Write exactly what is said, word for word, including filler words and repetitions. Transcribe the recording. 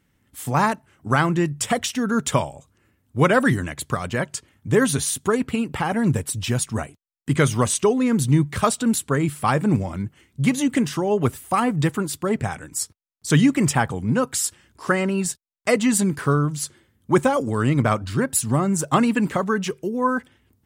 Flat, rounded, textured, or tall. Whatever your next project, there's a spray paint pattern that's just right. Because Rust-Oleum's new Custom Spray five in one gives you control with five different spray patterns. So you can tackle nooks, crannies, edges, and curves without worrying about drips, runs, uneven coverage, or